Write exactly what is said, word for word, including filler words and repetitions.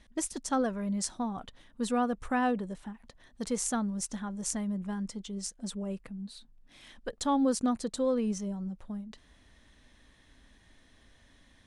Mister Tulliver, in his heart, was rather proud of the fact that his son was to have the same advantages as Wakem's. But Tom was not at all easy on the point.